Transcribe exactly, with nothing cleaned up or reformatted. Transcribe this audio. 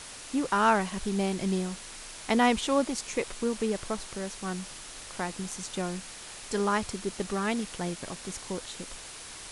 "You are a happy man, Emile, and I am sure this trip will be a prosperous one," cried Missus Joe, delighted with the briny flavour of this courtship.